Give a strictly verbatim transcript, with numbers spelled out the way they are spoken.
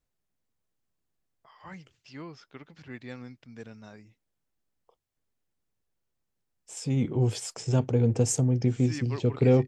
Ay, Dios, creo que preferiría no entender a nadie. Sí, uff, es que esa pregunta está muy Sí, difícil. por- Yo porque creo